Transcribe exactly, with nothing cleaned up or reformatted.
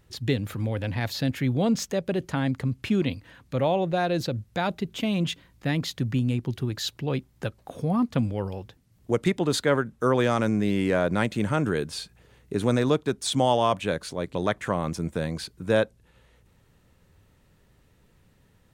It's been for more than half a century, one step at a time computing. But all of that is about to change thanks to being able to exploit the quantum world. What people discovered early on in the uh, nineteen hundreds is when they looked at small objects like electrons and things, that